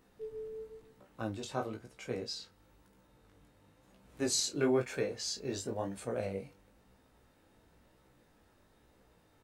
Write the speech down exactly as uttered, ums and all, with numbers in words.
and just have a look at the trace. This lower trace is the one for A.